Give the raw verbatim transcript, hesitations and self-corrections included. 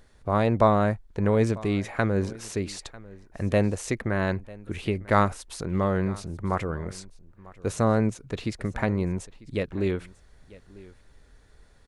By and by, the noise of these hammers ceased, and then the sick man could hear gasps and moans and mutterings, the signs that his companions yet lived.